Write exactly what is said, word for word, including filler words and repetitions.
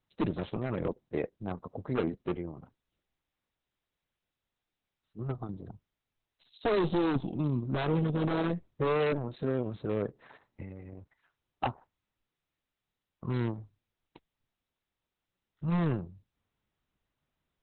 来てる場所なのよって、なんか国が言ってるような。そんな感じな。そうそうそう。うん、なるほどね。ええー、面白い、面白い。えー、あ、うん、うん。